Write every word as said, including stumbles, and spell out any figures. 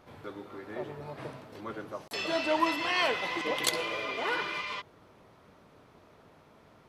T'as beaucoup aidé. Ah, et moi j'aime faire ça. Joe was mad.